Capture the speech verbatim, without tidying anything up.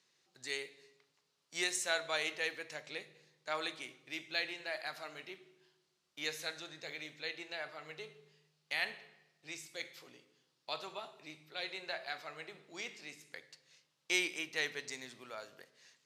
যে yes sir বা এই টাইপের থাকলে তাহলে কি replied in the affirmative, yes sir যদি থাকে replied in the affirmative and রিসপেক্টফুলি, অথবা replied in the affirmative with respect, এই এই টাইপের জিনিসগুলো আসবে।